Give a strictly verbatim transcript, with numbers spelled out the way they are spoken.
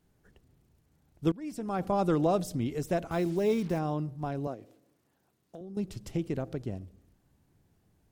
The reason my Father loves me is that I lay down my life, only to take it up again.